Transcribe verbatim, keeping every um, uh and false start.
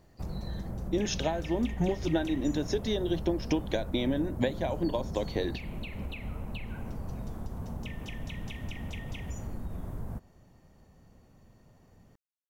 In Stralsund musst du dann den Intercity in Richtung Stuttgart nehmen, welcher auch in Rostock hält.